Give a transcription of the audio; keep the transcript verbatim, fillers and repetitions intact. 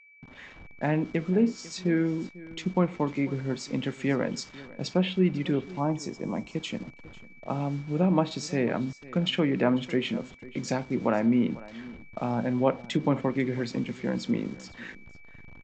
And it relates to two point four gigahertz interference, especially due to appliances in my kitchen. Um, without much to say, I'm going to show you a demonstration of exactly what I mean uh, and what two point four gigahertz interference means.